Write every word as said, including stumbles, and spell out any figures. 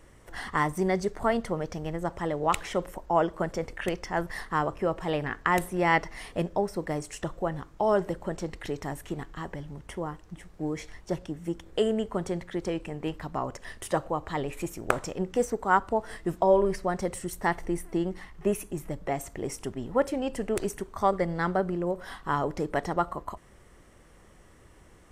Uh, Synergy Point wametengeneza pale workshop for all content creators uh, wakiwa pale na Aziad, and also guys tutakuwa na all the content creators kina Abel Mutua, Jugush, Jackie Vic, any content creator you can think about, tutakuwa pale sisi wote. In case uko hapo, you've always wanted to start this thing, this is the best place to be. What you need to do is to call the number below, uh, utaipata bako